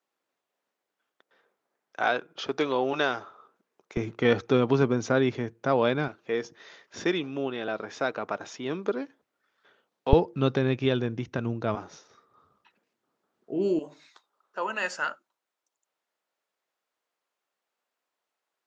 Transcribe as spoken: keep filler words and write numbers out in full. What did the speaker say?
Ah, yo tengo una que, que esto me puse a pensar y dije, está buena, que es ser inmune a la resaca para siempre o no tener que ir al dentista nunca más. Uh, está buena esa.